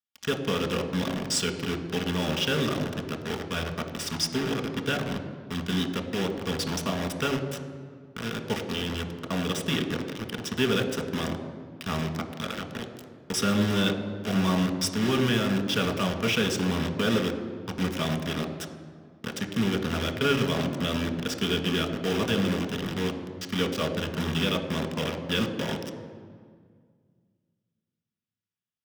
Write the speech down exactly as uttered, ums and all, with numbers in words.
Jag föredrar att man söker upp originalkällan och tittar på vad är det faktiskt som står i den. Och inte lita på de som har sammanställt forskningen i andra steg. Så det är väl ett sätt man kan tackla det här på. Och sen om man står med en källa framför sig som man själv har kommit fram till att jag tycker nog att den här verkar relevant, men jag skulle vilja bolla det med någonting, då skulle jag också alltid rekommendera att man tar hjälp av